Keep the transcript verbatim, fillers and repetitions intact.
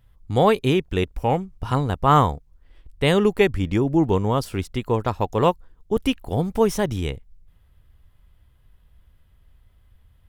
মই এই প্লেটফৰ্ম ভাল নাপাওঁ। তেওঁলোকে ভিডিঅ'বোৰ বনোৱা সৃষ্টিকৰ্তাসকলক অতি কম পইচা দিয়ে।